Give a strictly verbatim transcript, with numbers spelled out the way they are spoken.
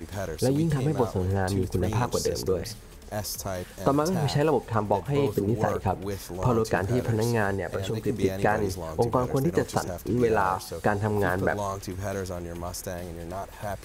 และยิ่งทำให้บทสนทนามีคุณภาพกว่าเดิมด้วยต่อมาก็คือใช้ระบบทำบล็อกให้เป็นนิสัยครับเพราะโดยการที่พนักงานเนี่ยประชุมติดๆกันองค์กรควรที่จะจัดเวลาการทำงานแบบ